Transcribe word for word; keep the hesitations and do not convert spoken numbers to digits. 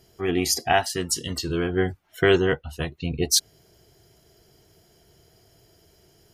released acids into the river, further affecting its